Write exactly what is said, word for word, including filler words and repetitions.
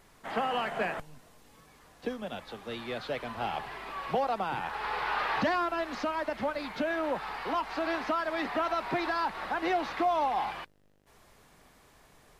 Try like that. Two minutes of the uh, second half. Mortimer. Down inside the twenty-two. Lofts it inside of his brother Peter, and he'll score.